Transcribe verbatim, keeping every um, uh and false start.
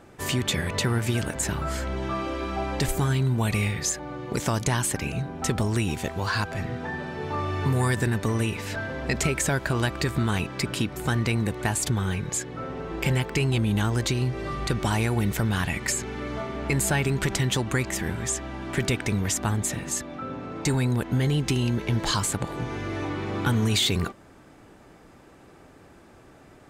Future to reveal itself. Define what is, with audacity to believe it will happen. More than a belief, it takes our collective might to keep funding the best minds, connecting immunology to bioinformatics, inciting potential breakthroughs, predicting responses, doing what many deem impossible, unleashing